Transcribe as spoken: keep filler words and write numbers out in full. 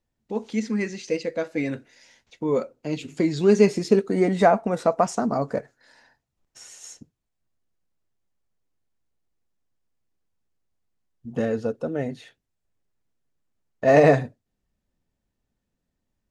pouquíssimo resistente à cafeína. Tipo, a gente fez um exercício e ele, e ele já começou a passar mal, cara. É, exatamente. É,